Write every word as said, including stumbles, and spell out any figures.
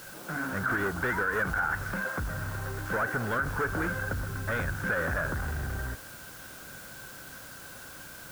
and create bigger impacts, so I can learn quickly and stay ahead.